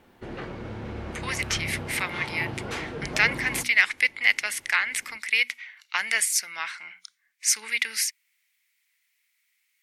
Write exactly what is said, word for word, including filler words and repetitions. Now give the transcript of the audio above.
positiv formulieren. Und dann kannst du ihn auch bitten, etwas ganz konkret anders zu machen, so wie du es